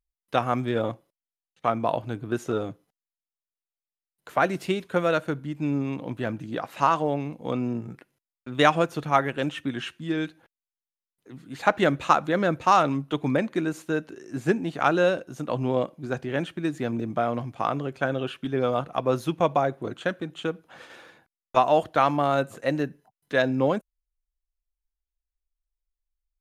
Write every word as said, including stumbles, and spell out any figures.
Da haben wir scheinbar auch eine gewisse Qualität können wir dafür bieten und wir haben die Erfahrung und wer heutzutage Rennspiele spielt, ich habe hier ein paar, wir haben ja ein paar im Dokument gelistet, sind nicht alle, sind auch nur, wie gesagt, die Rennspiele. Sie haben nebenbei auch noch ein paar andere kleinere Spiele gemacht, aber Superbike World Championship war auch damals Ende der neunziger